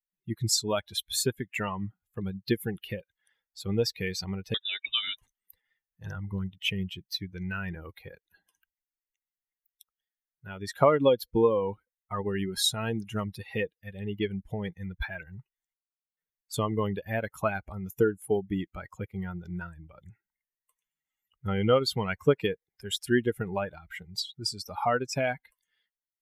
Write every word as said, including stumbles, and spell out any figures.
you can select a specific drum from a different kit. So in this case, I'm going to take and I'm going to change it to the nine oh kit. Now these colored lights below are where you assign the drum to hit at any given point in the pattern. So I'm going to add a clap on the third full beat by clicking on the nine button. Now you'll notice when I click it, there's three different light options. This is the heart attack,